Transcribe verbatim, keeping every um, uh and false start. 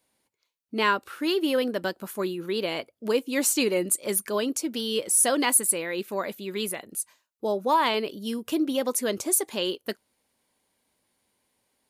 Now, previewing the book before you read it with your students is going to be so necessary for a few reasons. Well, one, you can be able to anticipate the